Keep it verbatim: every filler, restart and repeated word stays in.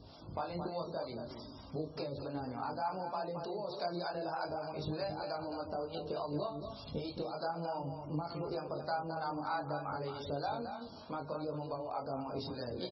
paling tua sekali. Bukan sebenarnya. Agama paling tua sekali adalah agama Islam, agama mentauhidkan Allah, iaitu agama makhluk yang pertama nama Adam alaihissalam, maka dia membawa agama Islam.